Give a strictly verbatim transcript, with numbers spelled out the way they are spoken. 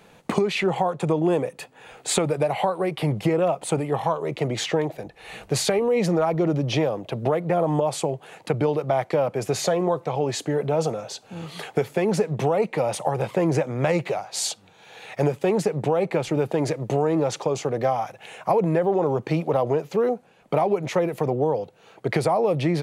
Push your heart to the limit so that that heart rate can get up, so that your heart rate can be strengthened. The same reason that I go to the gym, to break down a muscle, to build it back up, is the same work the Holy Spirit does in us. Mm-hmm. The things that break us are the things that make us. And the things that break us are the things that bring us closer to God. I would never want to repeat what I went through, but I wouldn't trade it for the world, because I love Jesus.